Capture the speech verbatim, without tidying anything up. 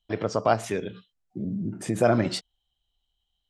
para sua parceira, sinceramente.